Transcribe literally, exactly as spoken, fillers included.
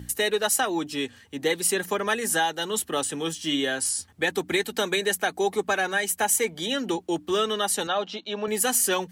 Ministério da Saúde e deve ser formalizada nos próximos dias. Beto Preto também destacou que o Paraná está seguindo o Plano Nacional de Imunização